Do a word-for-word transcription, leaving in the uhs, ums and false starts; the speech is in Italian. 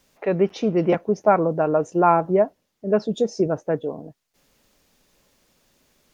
che decide di acquistarlo dalla Slavia nella successiva stagione.